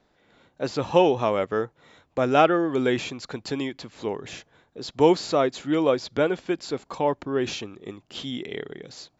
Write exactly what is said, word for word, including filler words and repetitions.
As a whole, however, bilateral relations continued to flourish, as both sides realized benefits of cooperation in key areas.